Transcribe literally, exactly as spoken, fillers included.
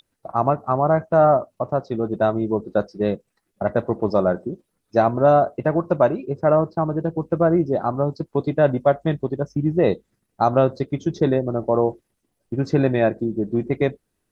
আমার আমার একটা কথা ছিল যেটা আমি বলতে চাচ্ছি যে আর একটা প্রপোজাল আর কি, যে আমরা এটা করতে পারি। এছাড়া হচ্ছে আমরা যেটা করতে পারি যে আমরা হচ্ছে প্রতিটা ডিপার্টমেন্ট প্রতিটা সিরিজে আমরা হচ্ছে কিছু ছেলে মনে করো কিছু ছেলে মেয়ে আর কি, যে দুই থেকে